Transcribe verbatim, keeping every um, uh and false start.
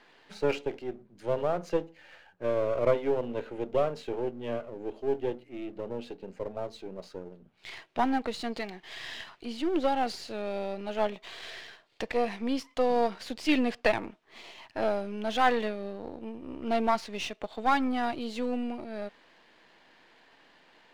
Все ж таки дванадцять районних видань сьогодні виходять і доносять інформацію населенню. Пане Костянтине, Ізюм зараз, на жаль, таке місто суцільних тем. На жаль, наймасовіше поховання Ізюм.